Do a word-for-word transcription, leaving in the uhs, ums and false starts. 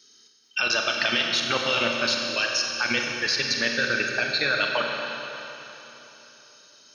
Els aparcaments no poden estar situats a més de tres-cents metres de distància de la porta.